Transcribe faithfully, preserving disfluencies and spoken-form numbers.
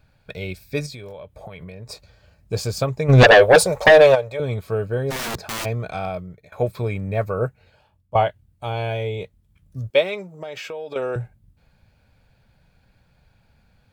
a physio appointment. This is something that I wasn't planning on doing for a very long time, um, hopefully never, but I banged my shoulder